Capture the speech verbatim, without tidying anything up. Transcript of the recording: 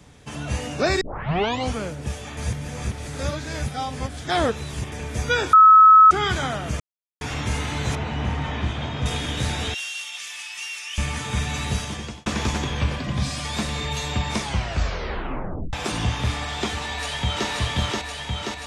Ladies and gentlemen, here comes from Skirt, Miss Turner.